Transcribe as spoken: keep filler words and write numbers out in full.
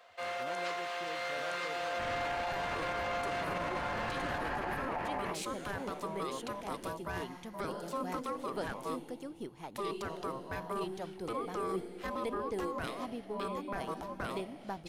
Trong thời gian qua vẫn chưa có dấu hiệu hạ nhiệt, thì trong tuần ba mươi tính từ hai mươi tư tháng bảy đến ba mươi